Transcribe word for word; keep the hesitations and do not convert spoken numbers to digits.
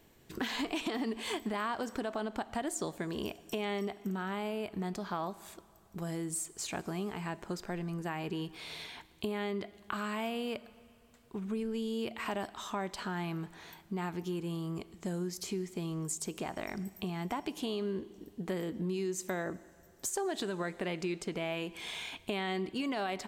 And that was put up on a pedestal for me. And my mental health was struggling. I had postpartum anxiety, and I really had a hard time navigating those two things together. And that became the muse for so much of the work that I do today. And, you know, I, t-